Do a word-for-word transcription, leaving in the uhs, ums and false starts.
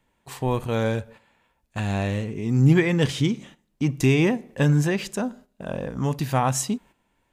Voor uh, uh, nieuwe energie, ideeën, inzichten, uh, motivatie.